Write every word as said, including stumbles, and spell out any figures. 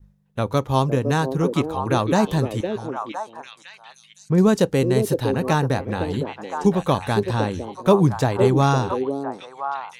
เราก็พร้อมเดินหน้าธุรกิจของเราได้ทันทีไม่ว่าจะเป็นในสถานการณ์แบบไหนผู้ประกอบการไทยก็อุ่นใจได้ว่า